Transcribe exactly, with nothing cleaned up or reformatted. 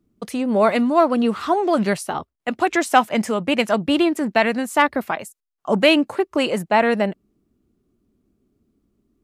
to you more and more when you humble yourself and put yourself into obedience. Obedience is better than sacrifice. Obeying quickly is better than